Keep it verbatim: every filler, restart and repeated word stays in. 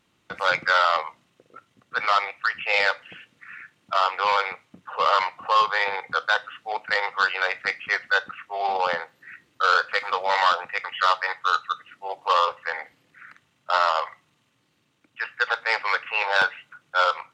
like um, putting on free camps, um, doing um, clothing, the back to school things where, you know, you take kids back to school and or take them to Walmart and take them shopping for, for school clothes, and um, just different things when the team has um,